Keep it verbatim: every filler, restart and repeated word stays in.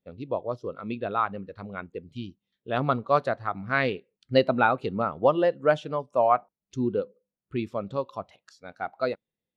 อย่างที่บอกว่าส่วนอะมิกดาลาเนี่ยมันจะทำงานเต็มที่แล้วมันก็จะทำให้ในตำราเขาเขียนว่า what led rational thought to the prefrontal cortex นะครับก็อย่าง